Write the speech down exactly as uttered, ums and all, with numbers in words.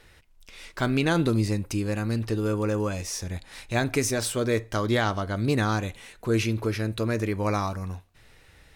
Camminando mi sentii veramente dove volevo essere, e anche se a sua detta odiava camminare, quei cinquecento metri volarono.